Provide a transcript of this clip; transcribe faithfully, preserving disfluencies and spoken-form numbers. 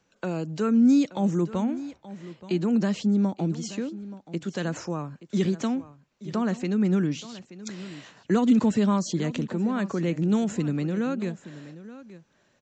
euh, d'omni-enveloppant et donc d'infiniment ambitieux et tout à la fois irritant dans la phénoménologie. Lors d'une conférence il y a quelques mois, un collègue non phénoménologue